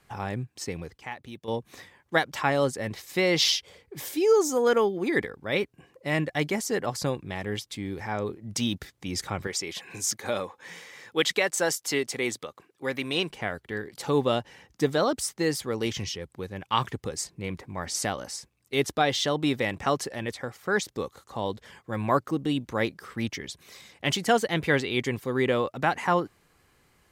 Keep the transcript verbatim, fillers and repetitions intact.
time. Same with cat people. Reptiles and fish feels a little weirder, right? And I guess it also matters to how deep these conversations go. Which gets us to today's book, where the main character, Tova, develops this relationship with an octopus named Marcellus. It's by Shelby Van Pelt, and it's her first book called Remarkably Bright Creatures. And she tells N P R's Adrian Florido about how